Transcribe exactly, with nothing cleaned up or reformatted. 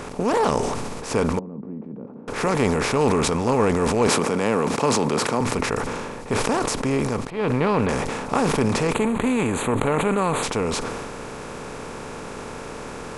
Well, said Monna Brigida, shrugging her shoulders and lowering her voice with an air of puzzled discomfiture, if that's being a Piagnone, I've been taking peas for Paternosters.